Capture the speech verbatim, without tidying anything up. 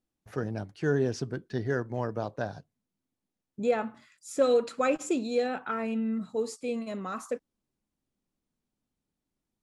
And I'm curious a bit to hear more about that. Yeah, so twice a year I'm hosting a master